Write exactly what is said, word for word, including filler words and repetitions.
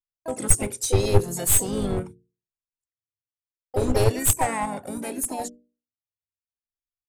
introspectivos, assim. Um deles tá, um deles tem a